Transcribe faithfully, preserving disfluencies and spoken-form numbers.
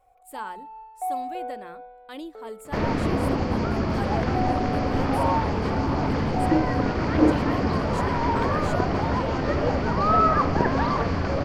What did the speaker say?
चाल, संवेदना आणि हालचालींशी संबंधित कार्यांमध्ये